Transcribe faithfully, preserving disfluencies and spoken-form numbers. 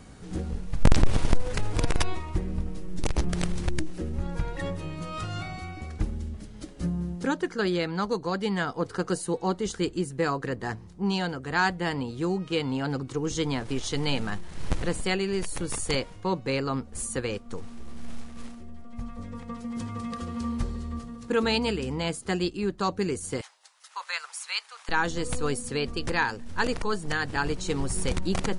Proteklo je mnogo godina od kako su otišli iz Beograda. Ni onog rada, ni juge, ni onog druženja više nema. Raselili su se po belom svetu. Promenili, nestali i utopili se. Po belom svetu traže svoj sveti gral, ali ko zna da li će mu se ikad